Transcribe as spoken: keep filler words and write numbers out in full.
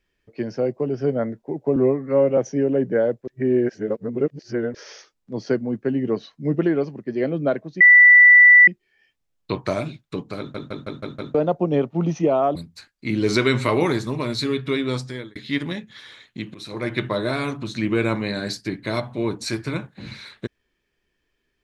quién sabe cuáles serán, cuál habrá sido la idea de pues, que será, será, no sé, muy peligroso, muy peligroso porque llegan los narcos y Total, total. van a poner publicidad. Y les deben favores, ¿no? Van a decir, hoy tú ayudaste a elegirme y pues ahora hay que pagar, pues libérame a este capo, etcétera.